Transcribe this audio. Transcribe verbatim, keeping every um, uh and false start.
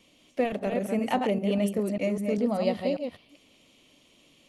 Verdad, recién aprendí en este, ul- en este último viaje